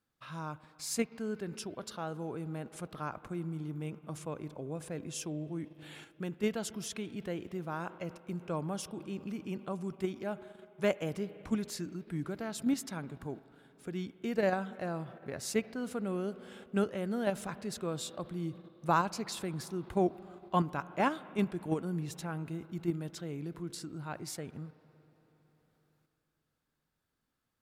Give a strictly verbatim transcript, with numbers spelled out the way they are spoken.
har sigtet den toogtredive-årige mand for drab på Emilie Meng og for et overfald i Sorø. Men det, der skulle ske i dag, det var, at en dommer skulle egentlig ind og vurdere, hvad er det, politiet bygger deres mistanke på. Fordi et er at være sigtet for noget, noget andet er faktisk også at blive varetægtsfængslet på, om der er en begrundet mistanke i det materiale, politiet har i sagen.